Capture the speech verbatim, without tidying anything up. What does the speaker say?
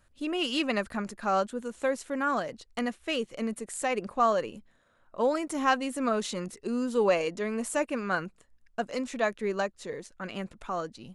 He may even have come to college with a thirst for knowledge and a faith in its exciting quality, only to have these emotions ooze away during the second month of introductory lectures on anthropology.